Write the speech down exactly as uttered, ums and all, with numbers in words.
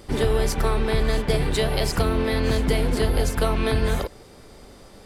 Danger is coming, a danger is coming, a danger is coming.